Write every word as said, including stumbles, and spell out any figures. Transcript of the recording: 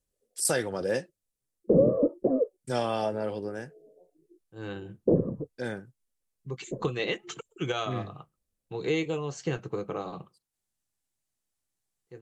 最後まで。ああ、なるほどね。うん。うん。僕結構ね、エンドロールが、もう映画の好きなとこだから、